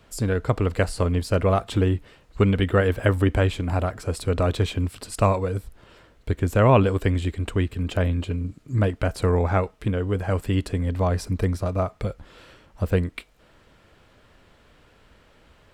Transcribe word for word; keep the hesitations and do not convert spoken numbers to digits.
you know, a couple of guests on, you've said, well, actually, wouldn't it be great if every patient had access to a dietitian for, to start with? Because there are little things you can tweak and change and make better or help, you know, with healthy eating advice and things like that. But I think